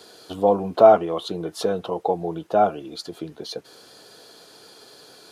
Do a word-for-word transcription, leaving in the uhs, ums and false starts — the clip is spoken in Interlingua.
Volontarios in le centro communitari iste fin de semana.